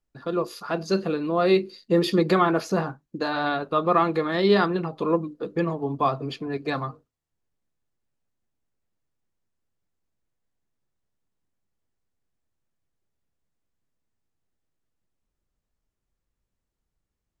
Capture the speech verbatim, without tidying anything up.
حلوة في حد ذاتها، لأن هو إيه، هي مش من الجامعة نفسها، ده ده عبارة عن جمعية عاملينها طلاب بينهم وبين بعض، مش من الجامعة.